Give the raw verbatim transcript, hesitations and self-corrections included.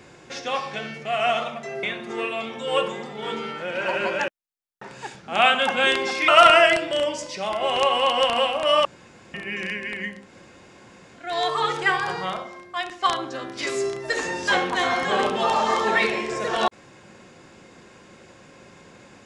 Stockenferm in Tulam Godune, and when she most charming. Roya, uh-huh. I'm fond of you.